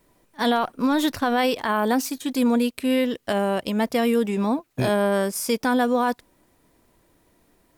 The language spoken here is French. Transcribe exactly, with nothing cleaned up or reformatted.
Alors, moi, je travaille à l'Institut des molécules euh, et matériaux du Mans. Mmh. Euh, c'est un laboratoire